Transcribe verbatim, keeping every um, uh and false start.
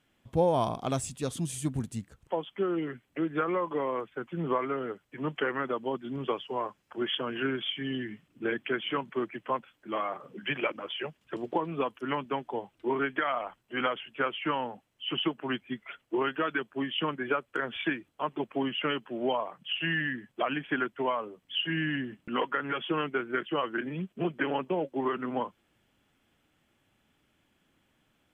rapport à la situation sociopolitique? Parce que le dialogue, c'est une valeur qui nous permet d'abord de nous asseoir pour échanger sur les questions préoccupantes de la vie de la nation. C'est pourquoi nous appelons donc au regard de la situation sociopolitique, au regard des positions déjà tranchées entre opposition et pouvoir sur la liste électorale, sur l'organisation des élections à venir, nous demandons au gouvernement